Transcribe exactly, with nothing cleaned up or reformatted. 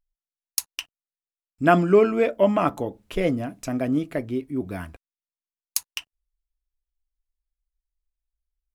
Nam Lolwe omako Kenya, Tanganyika gi Uganda.